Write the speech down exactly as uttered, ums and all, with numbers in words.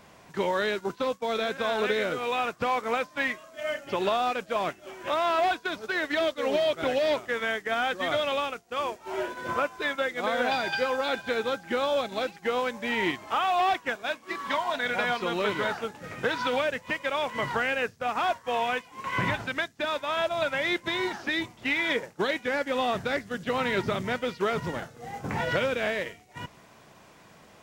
Corey. So far, that's yeah, all it is. A lot of talking. Let's see. It's a lot of talk. Oh, let's just see if y'all can walk the walk in there, guys. Right. You're doing a lot of talk. Let's see if they can all do right. that. Bill Rudd says, let's go, and let's go indeed. I like it. Let's get going here today on Memphis Wrestling. This is the way to kick it off, my friend. It's the Hot Boys against the Mid-South Idol and A B C Kid. Great to have you along. Thanks for joining us on Memphis Wrestling today.